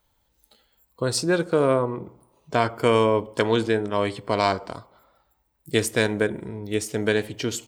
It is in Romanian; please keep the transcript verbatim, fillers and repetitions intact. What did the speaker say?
Consider că dacă te muți de la o echipă la alta, este în, este în beneficiu